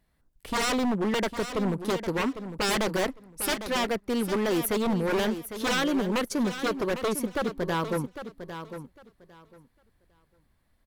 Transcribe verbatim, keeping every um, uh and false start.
கியாலின் உள்ளடக்கத்தின் முக்கியத்துவம். பாடகர் செட் ராகத்தில் உள்ள இசையின் மூலம் கியாலின் உணர்ச்சி முக்கியத்துவத்தை சித்தரிப்பதாகும்.